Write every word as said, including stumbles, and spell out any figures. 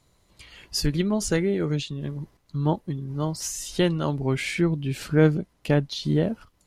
Ce limon salé est originellement une ancienne embouchure du fleuve Kagera.